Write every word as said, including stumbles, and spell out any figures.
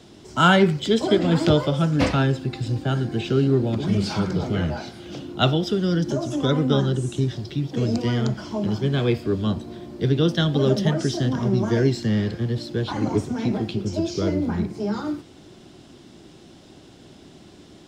I've just hit myself a hundred times because I found that the show you were watching was called The Flash. I've also noticed that subscriber bell notifications keeps going down, and it's been that way for a month. If it goes down below ten percent, I'll be very sad, and especially if people keep on subscribing for me.